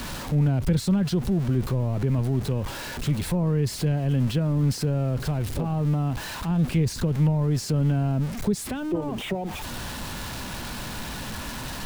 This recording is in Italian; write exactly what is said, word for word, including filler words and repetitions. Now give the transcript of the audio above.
un personaggio pubblico. Abbiamo avuto Twiggy Forrest, Ellen Jones, Clive Palmer, anche Scott Morrison. Quest'anno